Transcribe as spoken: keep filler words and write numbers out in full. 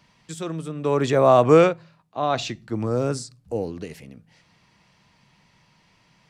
Bu sorumuzun doğru cevabı A şıkkımız oldu efendim.